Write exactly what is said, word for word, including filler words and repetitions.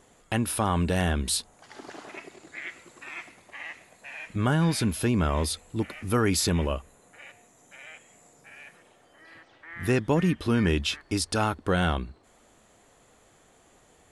and farm dams. Males and females look very similar. Their body plumage is dark brown.